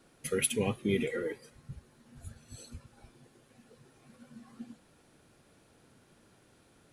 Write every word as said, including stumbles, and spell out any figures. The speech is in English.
First to welcome you to Earth.